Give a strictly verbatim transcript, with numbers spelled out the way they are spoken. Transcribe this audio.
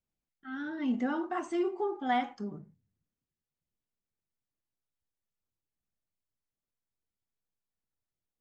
Ah, então é um passeio completo.